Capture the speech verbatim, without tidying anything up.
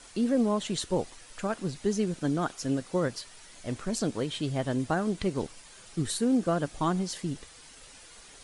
Even while she spoke, Trot was busy with the knots in the cords, and presently she had unbound Tiggle, who soon got upon his feet.